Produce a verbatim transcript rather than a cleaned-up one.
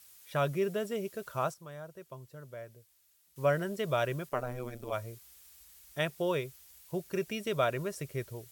शागिर्द जे हिक ख़ासि मयार ते पहुचण बैदि वर्णनि जे बारे में पढ़ायो वेंदो आहे ऐं पोइ हू कृति जे बारे में सिखे थो।